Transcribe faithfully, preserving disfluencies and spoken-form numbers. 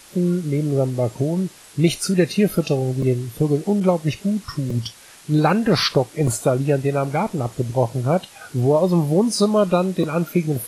neben unserem Balkon nicht zu der Tierfütterung, die den Vögeln unglaublich gut tut, einen Landestock installieren, den er im Garten abgebrochen hat, wo er aus dem Wohnzimmer dann den anfliegenden